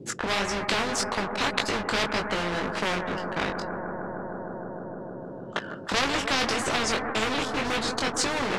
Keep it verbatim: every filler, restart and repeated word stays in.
ist quasi ganz kompakt in Körperfreundlichkeit. Freundlichkeit ist also ähnlich wie Meditation